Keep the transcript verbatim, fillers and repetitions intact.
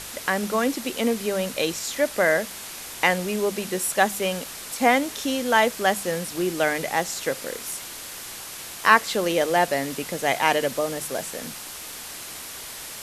I'm going to be interviewing a stripper, and we will be discussing ten key life lessons we learned as strippers. Actually eleven, because I added a bonus lesson.